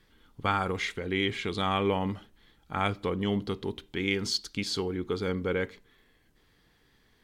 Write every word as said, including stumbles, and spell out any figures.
város felé, és az állam által nyomtatott pénzt kiszórjuk az emberek